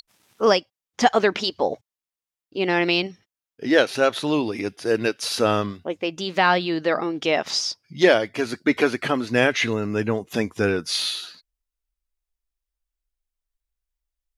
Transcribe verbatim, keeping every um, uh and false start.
like to other people. You know what I mean? Yes, absolutely. It's and it's um, like they devalue their own gifts. Yeah, because because it comes naturally, and they don't think that it's